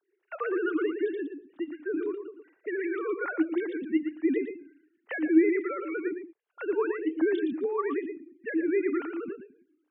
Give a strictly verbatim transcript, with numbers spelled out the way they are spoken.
അതുപോലെ ഇക്വേഷൻ ഫോറിൽ രണ്ട് വേരിയബിളാണുള്ളത്.